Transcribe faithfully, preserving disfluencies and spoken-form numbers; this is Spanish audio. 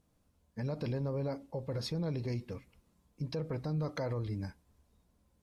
En la telenovela "Operación Alligator", interpretando a Carolina.